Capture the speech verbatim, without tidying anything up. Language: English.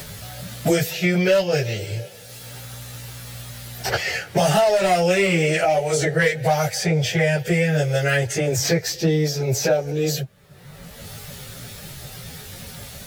with humility. Muhammad Ali uh, was a great boxing champion in the nineteen sixties and seventies.